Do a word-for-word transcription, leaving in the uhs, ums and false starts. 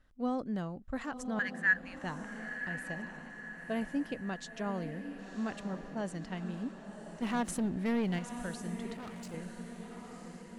Well, no, perhaps not exactly that, I said, but I think it much jollier, much more pleasant, I mean, to have some very nice person to talk to.